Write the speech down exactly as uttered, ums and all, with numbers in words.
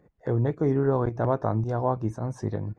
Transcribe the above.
Ehuneko hirurogeita bat handiagoak izan ziren.